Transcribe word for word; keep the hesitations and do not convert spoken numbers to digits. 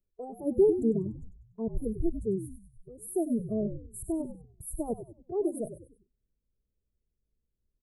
Or if I don't do that, I'll paint pictures, or sing, or spell, spell, what is it?